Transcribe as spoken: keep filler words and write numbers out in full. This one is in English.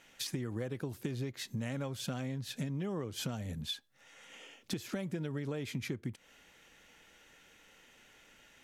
theoretical physics, nanoscience, and neuroscience to strengthen the relationship between